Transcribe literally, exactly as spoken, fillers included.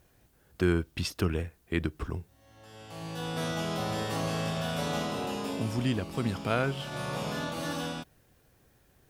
de pistolets et de plomb. On vous lit la première page.